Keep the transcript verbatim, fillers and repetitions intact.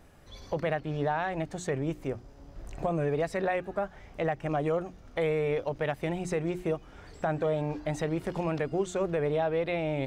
operatividad en estos servicios, cuando debería ser la época en la que mayor eh, operaciones y servicios, tanto en, en servicios como en recursos, debería haber eh,